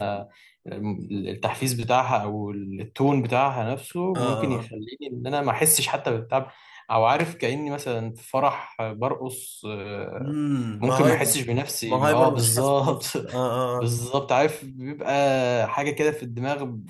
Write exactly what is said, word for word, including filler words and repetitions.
التحفيز بتاعها او التون بتاعها نفسه اه ممكن اه يخليني ان انا ما احسش حتى بالتعب، او عارف كاني مثلا في فرح برقص، آه، امم ما ممكن ما هايبر، احسش ما بنفسي. اه هايبر مش حاسس بالظبط. بنفسك. اه اه بالظبط، عارف بيبقى حاجه كده في الدماغ